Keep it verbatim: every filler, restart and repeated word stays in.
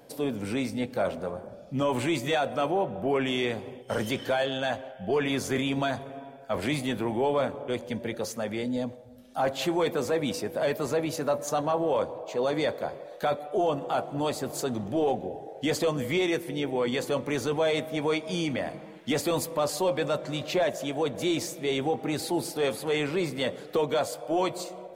стоит в жизни каждого. Но в жизни одного более радикально, более зримо, а в жизни другого легким прикосновением. От чего это зависит? А это зависит от самого человека, как он относится к Богу. Если он верит в Него, если он призывает Его имя, если он способен отличать Его действия, Его присутствие в своей жизни, то Господь